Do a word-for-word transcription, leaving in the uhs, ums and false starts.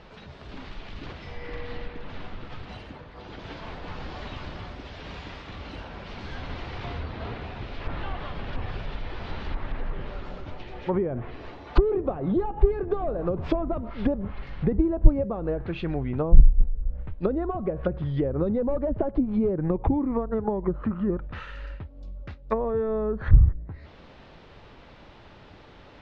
Mówiłem. Kurwa, ja pierdolę, no co za de debile pojebane, jak to się mówi, no. No nie mogę z takich gier, no nie mogę z takich gier, no kurwa nie mogę z tych gier. O Jezu.